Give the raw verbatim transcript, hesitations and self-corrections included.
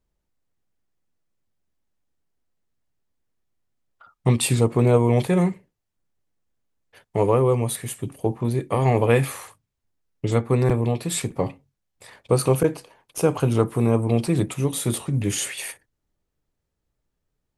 Un petit japonais à volonté, là? En vrai, ouais, moi, ce que je peux te proposer. Ah, en vrai, pff, japonais à volonté, je sais pas. Parce qu'en fait, tu sais, après le japonais à volonté, j'ai toujours ce truc de je suis.